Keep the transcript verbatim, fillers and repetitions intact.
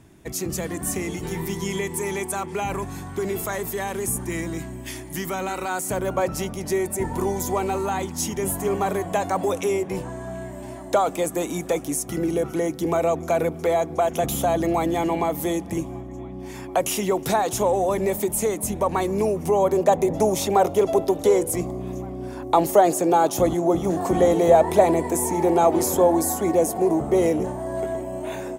Cincha teli ki vigile tele tablaro twenty-five years daily. Viva la raza reba jiggy jeti Bruce wanna lie cheat and steal my redaka bo Eddie. Talk as the ita ki skimile bleki marab karepe akbat like hlale ngwanyano maveti. A Cleopatra or Nefertiti, but my new broad and got the douche margel potoketi. I'm Frank Sinatra, you were ukulele. I planted the seed and now we saw it sweet as Murubele.